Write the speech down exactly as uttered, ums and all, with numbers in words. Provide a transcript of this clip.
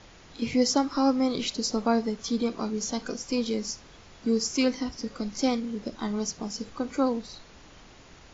If you somehow manage to survive the tedium of recycled stages, you will still have to contend with the unresponsive controls.